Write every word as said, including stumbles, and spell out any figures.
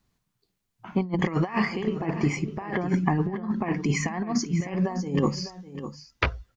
En el rodaje participaron algunos partisanos verdaderos.